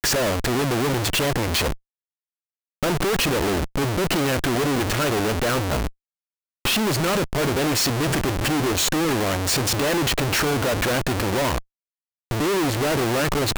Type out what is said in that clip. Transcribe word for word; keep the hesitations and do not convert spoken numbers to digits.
Excel to win the Women's Championship. Unfortunately, her booking after winning the title went downhill. She was not a part of any significant feud or storyline since Damage Control got drafted to Raw. Bayley's rather lackluster